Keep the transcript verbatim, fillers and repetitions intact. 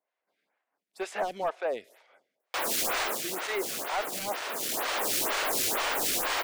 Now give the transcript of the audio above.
Just have more faith. You see, I've